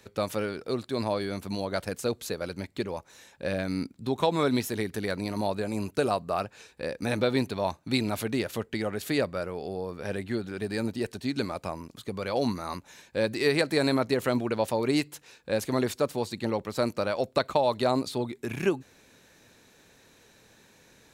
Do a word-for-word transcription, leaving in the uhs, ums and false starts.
Utan för Ultion har ju en förmåga att hetsa upp sig väldigt mycket då. Ehm, då kommer väl Missile Hill till ledningen om Adrian inte laddar. Ehm, men den behöver inte vara vinna för det. fyrtio graders feber och, och herregud, det är inte jättetydligt med att han ska börja om med han. Ehm, det är helt enig med att Dear Friend borde vara favorit. Ehm, ska man lyfta två stycken lågprocentare. åtta Kagan såg rugg.